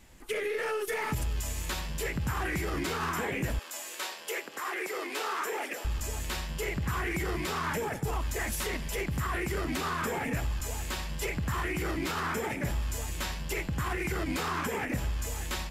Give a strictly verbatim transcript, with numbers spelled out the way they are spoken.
Get lose it! Get out of your mind! Get out of your mind! Get out of your mind! Fuck that shit! Get out of your mind! Get out of your mind! Get out of your mind!